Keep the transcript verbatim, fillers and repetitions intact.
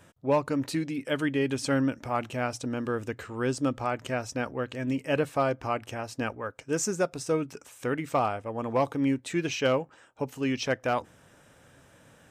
Welcome to the Everyday Discernment Podcast, a member of the Charisma Podcast Network and the Edify Podcast Network. This is episode thirty-five. I want to welcome you to the show. Hopefully you checked out